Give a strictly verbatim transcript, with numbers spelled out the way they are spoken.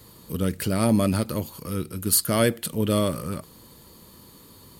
oder klar, man hat auch äh, geskypt oder